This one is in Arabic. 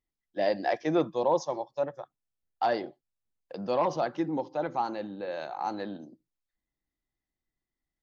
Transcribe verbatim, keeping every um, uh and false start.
لان اكيد الدراسه مختلفه. ايوه، الدراسه اكيد مختلفه عن ال عن ال